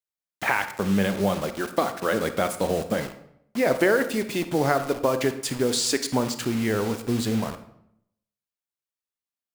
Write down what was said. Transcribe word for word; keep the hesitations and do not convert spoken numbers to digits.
packed from minute one, like you're fucked, right? Like that's the whole thing. Yeah, very few people have the budget to go six months to a year with losing money.